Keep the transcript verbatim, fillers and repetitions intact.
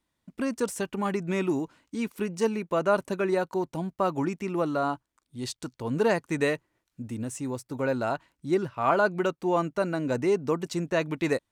Temperature set ಮಾಡಿದ್ಮೇಲೂ ಈ ಫ್ರಿಜ್ಜಲ್ಲಿ ಪದಾರ್ಥಗಳ್ಯಾಕೋ ತಂಪಾಗ್ ಉಳೀತಿಲ್ವಲ್ಲ, ಎಷ್ಟ್ ತೊಂದ್ರೆ ಆಗ್ತಿದೆ. ದಿನಸಿ ವಸ್ತುಗಳೆಲ್ಲ ಎಲ್ಲ್ ಹಾಳಾಗ್ಬಿಡತ್ವೋ ಅಂತ ನಂಗದೇ ದೊಡ್ಡ್ ಚಿಂತೆ ಆಗ್ಬಿಟಿದೆ.